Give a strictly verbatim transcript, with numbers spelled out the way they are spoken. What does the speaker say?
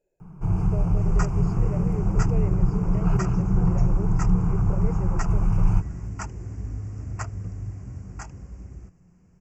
bakongera gusubiramo ibikorwa remezo byangiritse kugira ngo bikomeze gukorwa.